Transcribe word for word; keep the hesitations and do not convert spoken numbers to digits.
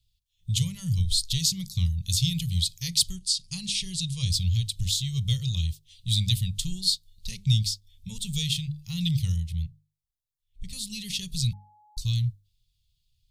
Join our host, Jason McLaren, as he interviews experts and shares advice on how to pursue a better life using different tools, techniques, motivation, and encouragement. Because leadership is an climb,